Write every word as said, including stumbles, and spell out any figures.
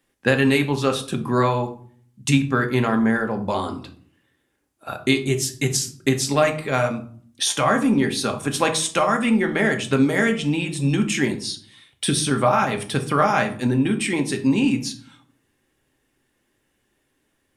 that enables us to grow deeper in our marital bond. Uh, it, it's, it's, it's like um, starving yourself. It's like starving your marriage. The marriage needs nutrients to survive, to thrive, and the nutrients it needs